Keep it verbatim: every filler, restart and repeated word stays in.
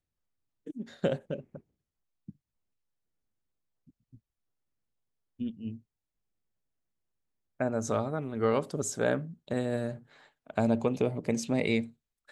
م-م. انا صراحة انا جربته بس فاهم آه انا كنت بحب، كان اسمها ايه؟